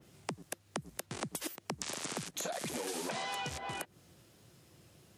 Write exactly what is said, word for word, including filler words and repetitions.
Techno rock.